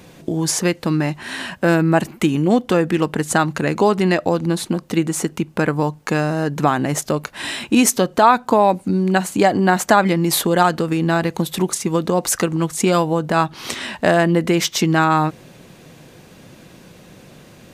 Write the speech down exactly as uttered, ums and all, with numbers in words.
u Svetome Martinu, to je bilo pred sam kraj godine, odnosno trideset prvog dvanaestog Isto tako nastavljeni su radovi na rekonstrukciji vodoopskrbnog cjevovoda Nedešćina